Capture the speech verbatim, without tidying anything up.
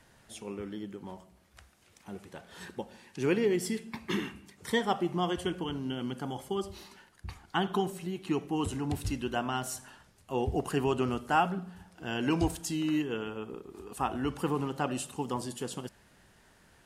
sur le lit de mort à l'hôpital. Bon, je vais lire ici très rapidement Rituel pour une métamorphose. Un conflit qui oppose le mufti de Damas au, au prévôt de notable. Euh, le mufti, euh, enfin le prévôt de notable, il se trouve dans une situation